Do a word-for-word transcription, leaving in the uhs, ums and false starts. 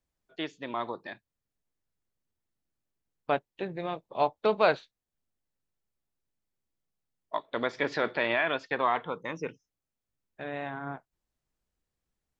तीस दिमाग होते हैं। बत्तीस दिमाग ऑक्टोपस। ऑक्टोपस कैसे होते हैं यार, उसके तो आठ होते हैं सिर्फ। अरे यार,